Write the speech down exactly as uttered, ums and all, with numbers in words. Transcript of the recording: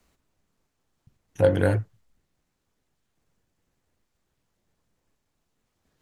Instagram.